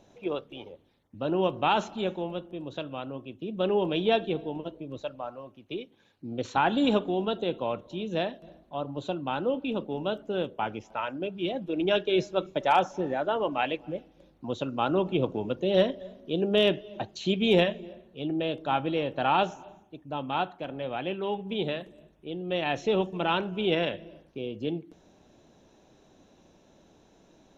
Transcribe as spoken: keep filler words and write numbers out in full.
की होती हैं। बनु अब्बास की हुकूमत भी मुसलमानों की थी, बनु उमैया की हुकूमत भी मुसलमानों की थी। मिसाली हुकूमत एक और चीज़ है, और मुसलमानों की हुकूमत पाकिस्तान में भी है। दुनिया के इस वक्त पचास से ज़्यादा ममालिक में मुसलमानों की हुकूमतें हैं। इनमें अच्छी भी हैं, इनमें काबिल एतराज़ इक़दामात करने वाले लोग भी हैं, इनमें ऐसे हुक्मरान भी हैं कि जिन